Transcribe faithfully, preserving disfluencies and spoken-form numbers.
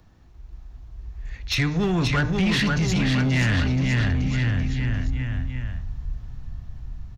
Чего вы подпишетесь на меня?